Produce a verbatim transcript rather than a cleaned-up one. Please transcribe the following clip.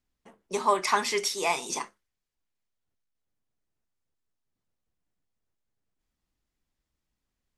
以后尝试体验一下。